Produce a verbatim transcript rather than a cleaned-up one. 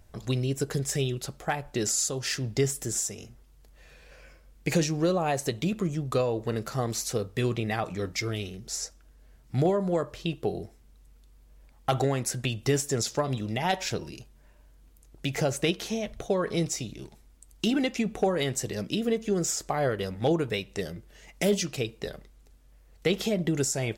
We need to continue to practice social distancing, because you realize the deeper you go when it comes to building out your dreams, more and more people are going to be distanced from you naturally, because they can't pour into you. Even if you pour into them, even if you inspire them, motivate them, educate them, they can't do the same